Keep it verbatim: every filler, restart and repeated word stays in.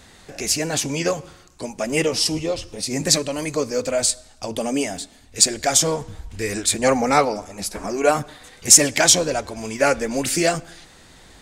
que sí han asumido compañeros suyos, presidentes autonómicos de otras autonomías. Es el caso del señor Monago en Extremadura, es el caso de la Comunidad de Murcia.